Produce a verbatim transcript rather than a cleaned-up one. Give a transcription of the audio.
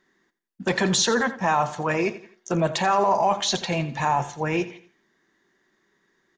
The concerted pathway, the metallooctane pathway,